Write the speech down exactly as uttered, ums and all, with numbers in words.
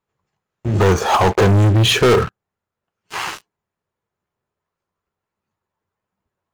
But how can you be sure?